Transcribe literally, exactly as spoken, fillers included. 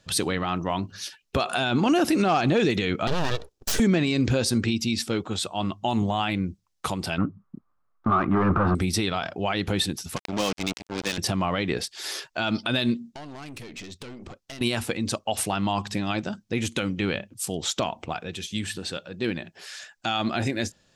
opposite way around wrong. But um, well, no, I think, no, I know they do. Uh, too many in-person P Ts focus on online content. Like your in-person P T, like why are you posting it to the fucking world? You need to be within a ten mile radius. Um, and then online coaches don't put any effort into offline marketing either. They just don't do it, full stop. Like they're just useless at, at doing it. Um, I think there's